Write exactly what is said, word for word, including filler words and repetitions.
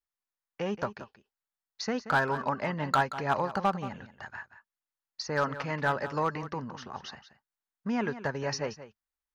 Ei toki. Seikkailun on ennen kaikkea oltava miellyttävä. Se on Kendall et Lordin tunnuslause. Miellyttäviä seikkoja.